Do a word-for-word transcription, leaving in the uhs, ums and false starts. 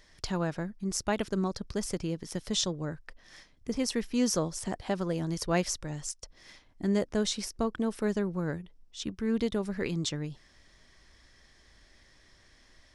However, in spite of the multiplicity of his official work, that his refusal sat heavily on his wife's breast, and that though she spoke no further word, she brooded over her injury.